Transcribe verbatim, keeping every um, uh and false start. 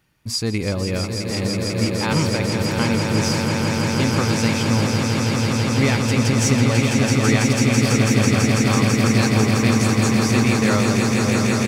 city area, and the aspect of kind of this improvisational reacting to the simulation, reacting to the for example, things in the city, there are like